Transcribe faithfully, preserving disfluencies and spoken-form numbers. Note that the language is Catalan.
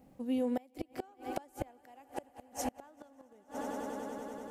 Biometria va ser el caràcter principal del novembre.